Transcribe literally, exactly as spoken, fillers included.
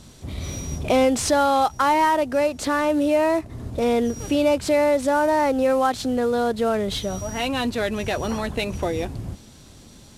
And so I had a great time here in Phoenix, Arizona, and you're watching The Lil Jordan Show. Well, hang on, Jordan. We got one more thing for you.